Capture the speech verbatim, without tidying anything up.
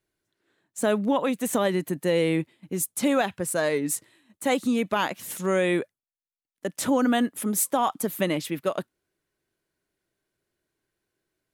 So what we've decided to do is two episodes taking you back through the tournament from start to finish. We've got a